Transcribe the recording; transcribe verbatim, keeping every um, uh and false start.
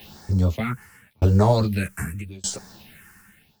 anni fa al nord di questo